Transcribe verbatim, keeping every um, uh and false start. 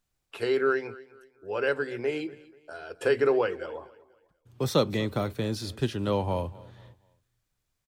catering, whatever you need. Uh, take it away, Noah. What's up, Gamecock fans? This is pitcher Noah Hall.